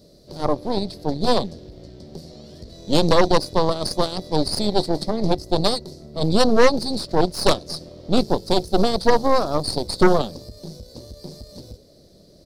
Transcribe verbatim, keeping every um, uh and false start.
out of reach for Yin. Yin, though, gets the last laugh as Siva's return hits the net, and Yin wins in straight sets. Neepa takes the match overall six to one.